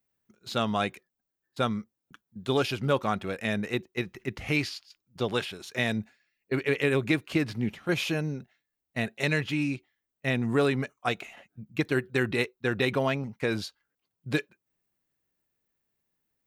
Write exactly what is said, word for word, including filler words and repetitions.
some like some delicious milk onto it, and it it it tastes delicious, and it, it, it'll give kids nutrition and energy, and really like get their their day their day going, because the